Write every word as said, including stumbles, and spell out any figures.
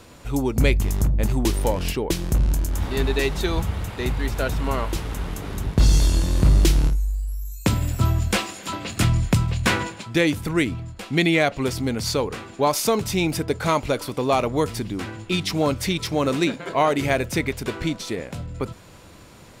who would make it and who would fall short. The end of day two, day three starts tomorrow. Day three, Minneapolis, Minnesota. While some teams hit the complex with a lot of work to do, Each One Teach One Elite already had a ticket to the Peach Jam. But